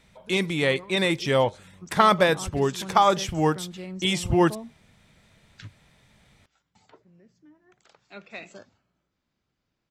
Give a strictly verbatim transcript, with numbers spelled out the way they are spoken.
N B A, N H L, combat sports, college sports, esports. Okay.